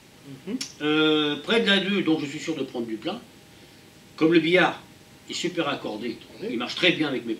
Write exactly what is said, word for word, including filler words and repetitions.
Mmh. Euh, près de la deux, donc je suis sûr de prendre du plein. Comme le billard est super accordé, il marche très bien avec mes